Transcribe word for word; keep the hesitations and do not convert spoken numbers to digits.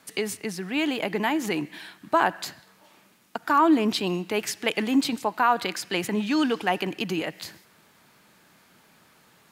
is, is really agonizing. But a cow lynching takes place, a lynching for cow takes place, and you look like an idiot.